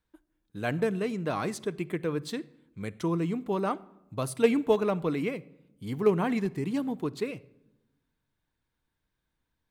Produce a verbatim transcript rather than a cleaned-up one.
லண்டன்ல இந்த ஆயிஸ்டர் டிக்கெட்ட வச்சு மெட்ரோலயும் போலாம் பஸ்லயும் போகலாம் போலயே, இவ்ளோ நாள் இது தெரியாம போச்சே.